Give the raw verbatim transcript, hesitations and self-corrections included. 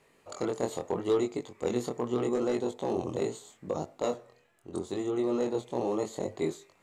कर लेते हैं सपोर्ट जोड़ी की। तो पहली सपोर्ट जोड़ी बन रही दोस्तों उन्नीस बहत्तर, दूसरी जोड़ी बन रही दोस्तों उन्नीस सैंतीस